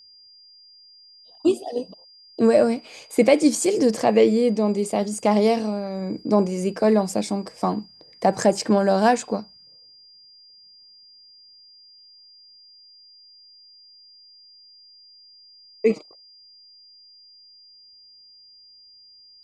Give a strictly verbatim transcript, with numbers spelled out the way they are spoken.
Oui, ça dépend. Ouais, ouais. C'est pas difficile de travailler dans des services carrières, euh, dans des écoles en sachant que, enfin, t'as pratiquement leur âge, quoi. Ok.